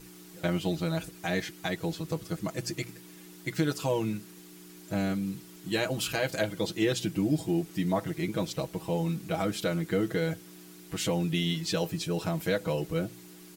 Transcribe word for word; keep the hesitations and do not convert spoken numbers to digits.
Amazon zijn echt eikels wat dat betreft. Maar het, ik, ik vind het gewoon... Um, jij omschrijft eigenlijk als eerste doelgroep die makkelijk in kan stappen. Gewoon de huistuin- en keukenpersoon die zelf iets wil gaan verkopen.